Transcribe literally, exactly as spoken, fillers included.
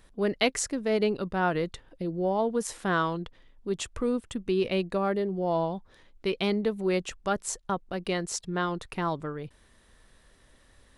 When excavating about it, a wall was found which proved to be a garden wall, the end of which butts up against Mount Calvary.